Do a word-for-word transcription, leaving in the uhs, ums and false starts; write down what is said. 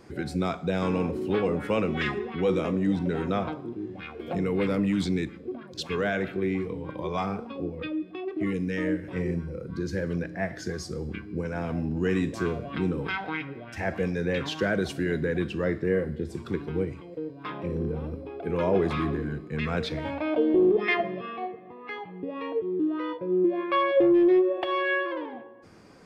If it's not down on the floor in front of me, whether I'm using it or not, you know, whether I'm using it sporadically or a lot or here and there, and uh, just having the access of when I'm ready to, you know, tap into that stratosphere, that it's right there, just a click away. And uh, it'll always be there in my chain.